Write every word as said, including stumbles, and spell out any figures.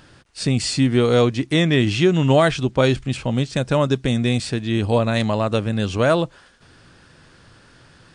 sensível é o de energia, no norte do país principalmente, tem até uma dependência de Roraima lá da Venezuela.